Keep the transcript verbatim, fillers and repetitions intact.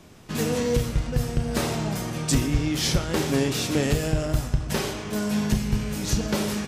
Nicht mehr. Die scheint nicht mehr.